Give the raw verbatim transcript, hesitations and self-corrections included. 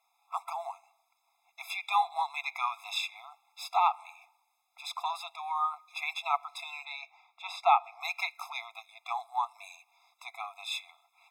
I'm going. If you don't want me to go this year, stop me. Just close a door, change an opportunity. Just stop me. Make it clear that you don't want me to go this year.